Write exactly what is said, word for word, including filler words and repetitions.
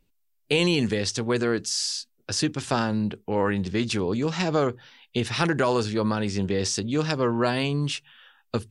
any investor, whether it's a super fund or an individual, you'll have a, if one hundred dollars of your money is invested, you'll have a range of